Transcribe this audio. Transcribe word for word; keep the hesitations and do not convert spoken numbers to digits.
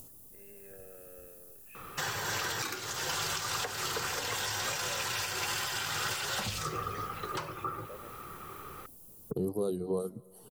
Et euh, je vois, je vois.